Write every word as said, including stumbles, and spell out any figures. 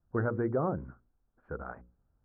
"Where have they gone?" said I.